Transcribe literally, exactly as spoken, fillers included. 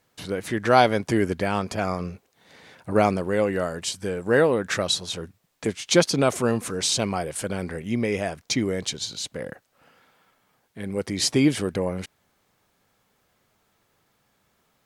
If you're driving through the downtown around the rail yards, the railroad trestles are, there's just enough room for a semi to fit under it. You may have two inches to spare. And what these thieves were doing